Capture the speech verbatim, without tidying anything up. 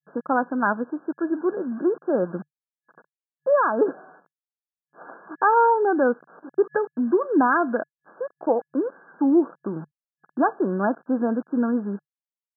que colecionava esse tipo de brinquedo. E aí, ai meu Deus, então do nada ficou um surto. E assim, não é dizendo que não existe